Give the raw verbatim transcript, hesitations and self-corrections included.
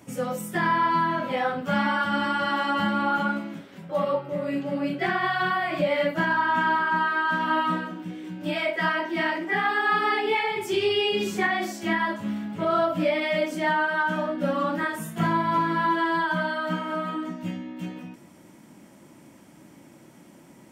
Zostawiam wam, pokój mój daję wam. Nie tak jak daje dzisiaj świat, powiedział do nas Pan.